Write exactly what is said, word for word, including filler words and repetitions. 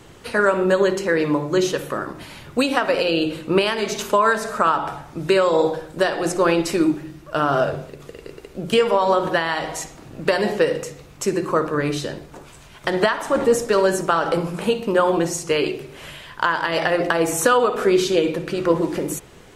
paramilitary militia firm. We have a managed forest crop bill that was going to uh, give all of that benefit to the corporation. And that's what this bill is about, and make no mistake. I, I, I so appreciate the people who can